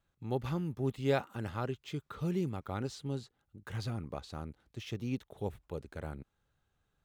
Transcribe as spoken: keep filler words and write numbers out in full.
مُبہم بھوُتیا انہارٕ چھِ خٲلی مكانس منز گرزان باسان تہٕ شدید خوف پٲدٕ كران ۔